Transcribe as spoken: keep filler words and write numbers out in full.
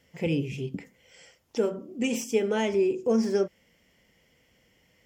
krížik. To by ste mali ozdobiť